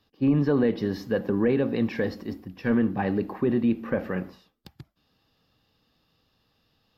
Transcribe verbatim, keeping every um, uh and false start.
Keynes alleges that the rate of interest is determined by liquidity preference.